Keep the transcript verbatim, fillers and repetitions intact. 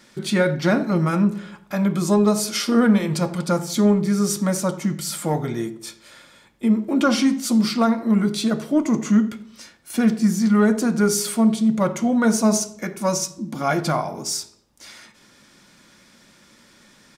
hier Gentleman eine besonders schöne Interpretation dieses Messertyps vorgelegt. Im Unterschied zum schlanken Luthier-Prototyp fällt die Silhouette des Fontini-Pataux-Messers etwas breiter aus.